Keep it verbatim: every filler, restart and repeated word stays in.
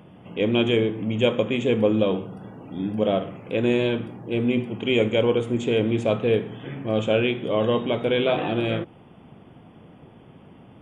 એમના જે બીજા પતિ છે બલ્લવ બરાર, એને એમની પુત્રી અગિયાર વર્ષની છે એમની સાથે શારીરિક અડપલા કરેલા અને